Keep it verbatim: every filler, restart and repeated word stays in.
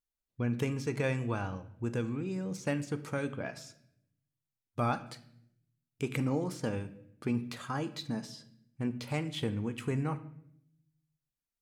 when things are going well with a real sense of progress. But it can also bring tightness and tension which we're not